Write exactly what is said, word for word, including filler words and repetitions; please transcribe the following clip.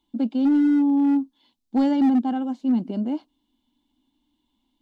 pequeño pueda inventar algo así, ¿me entiendes?